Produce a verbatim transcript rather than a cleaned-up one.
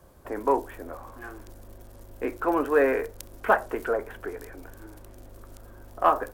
in books, you know. Yeah. It comes with practical experience. Mm. Okay.